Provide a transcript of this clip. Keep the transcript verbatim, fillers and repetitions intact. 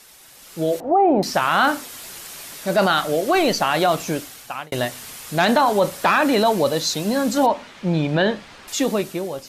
我为啥要干嘛？我为啥要去打理嘞？难道我打理了我的形象之后，你们就会给我钱？